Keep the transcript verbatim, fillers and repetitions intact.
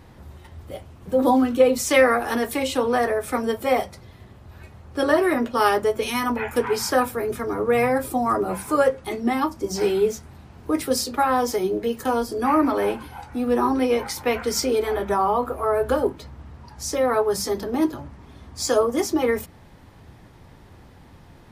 The woman gave Sarah an official letter from the vet. The letter implied that the animal could be suffering from a rare form of foot and mouth disease, which was surprising because normally you would only expect to see it in a dog or a goat. Sarah was sentimental, so this made her